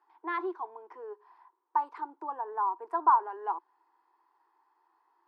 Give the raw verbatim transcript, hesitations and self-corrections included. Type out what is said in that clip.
หน้าที่ของมึงคือไปทำตัวหล่อๆเป็นเจ้าบ่าวหล่อๆ